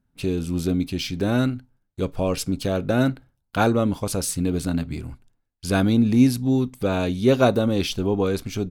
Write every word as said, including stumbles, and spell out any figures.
که زوزه میکشیدن یا پارس میکردن قلبم میخواست از سینه بزنه بیرون. زمین لیز بود و یه قدم اشتباه باعث میشد